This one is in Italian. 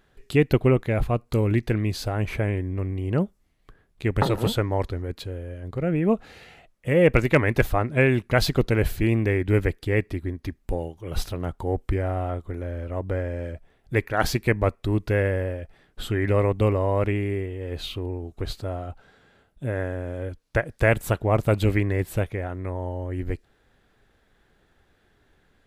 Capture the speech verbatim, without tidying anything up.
Chietto quello che ha fatto Little Miss Sunshine, il nonnino, che io pensavo uh-huh. fosse morto, invece è ancora vivo. E praticamente fan, è il classico telefilm dei due vecchietti, quindi tipo La strana coppia, quelle robe, le classiche battute sui loro dolori e su questa eh, te- terza, quarta giovinezza che hanno i vecchi.